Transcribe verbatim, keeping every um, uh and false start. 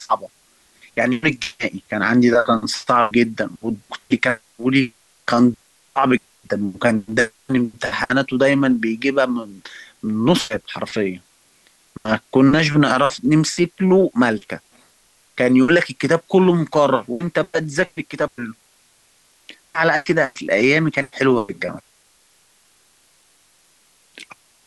صعبه. يعني الجنائي كان عندي ده كان صعب جدا، والدكتور كان بيقول لي كان صعب جدا، وكان ده امتحاناته دايما بيجيبها من من نص حرفيا، ما كناش بنعرف نمسك له ملكه. كان يقول لك الكتاب كله مكرر وانت بقى تذاكر الكتاب كله. على كده في الايام كانت حلوه في الجامعه.